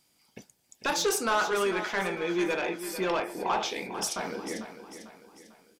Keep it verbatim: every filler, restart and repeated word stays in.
That's just not really the kind of movie that I feel like watching this time of year.